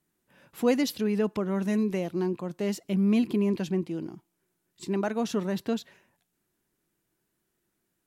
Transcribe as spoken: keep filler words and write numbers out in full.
Fue destruido por orden de Hernán Cortés en mil quinientos veintiuno. Sin embargo, sus restos